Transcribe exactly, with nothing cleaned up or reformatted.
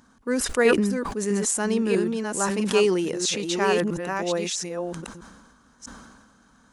Ruth Brayton was in a sunny mood, laughing gaily as she chatted with the boys.